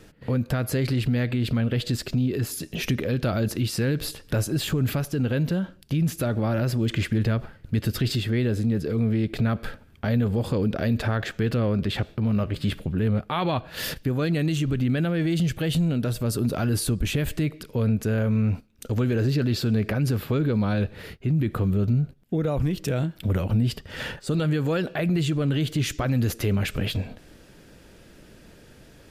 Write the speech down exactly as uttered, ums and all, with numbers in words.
Und tatsächlich merke ich, mein rechtes Knie ist ein Stück älter als ich selbst. Das ist schon fast in Rente. Dienstag war das, wo ich gespielt habe. Mir tut's richtig weh, da sind jetzt irgendwie knapp eine Woche und einen Tag später und ich habe immer noch richtig Probleme. Aber wir wollen ja nicht über die Männerbewegung sprechen und das, was uns alles so beschäftigt. Und ähm, obwohl wir da sicherlich so eine ganze Folge mal hinbekommen würden. Oder auch nicht, ja. Oder auch nicht. Sondern wir wollen eigentlich über ein richtig spannendes Thema sprechen.